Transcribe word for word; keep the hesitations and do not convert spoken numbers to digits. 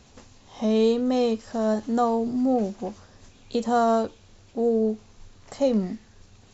He make no move. It would come.